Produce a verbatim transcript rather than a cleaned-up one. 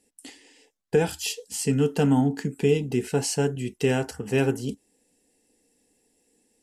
Pertsch s'est notamment occupé des façades du Théâtre Verdi.